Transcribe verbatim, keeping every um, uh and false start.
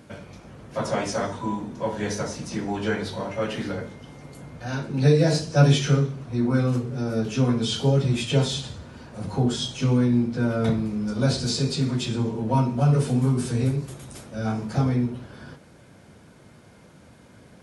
Fatah Isaac, who of Leicester City will join the squad. How true is that? Um, yes, that is true. He will uh, join the squad. He's just, of course, joined um, Leicester City, which is a, a one, wonderful move for him, um, coming